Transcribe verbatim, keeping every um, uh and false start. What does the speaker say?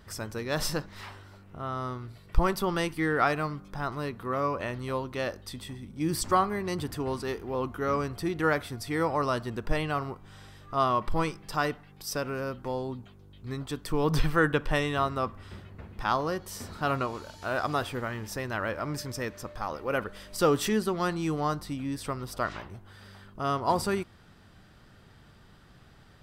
makes sense, I guess. um, points will make your item pantlet grow, and you'll get to, to use stronger ninja tools. It will grow in two directions, hero or legend, depending on uh, point type. Settable ninja tool differ depending on the palette. I don't know. I, I'm not sure if I'm even saying that right. I'm just gonna say it's a palette, whatever. So choose the one you want to use from the start menu. Um, also, you